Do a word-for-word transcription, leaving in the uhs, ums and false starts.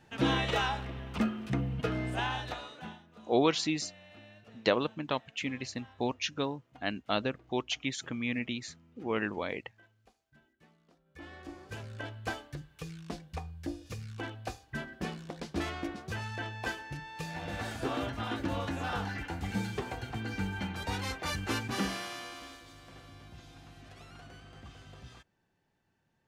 Overseas development opportunities in Portugal and other Portuguese communities worldwide.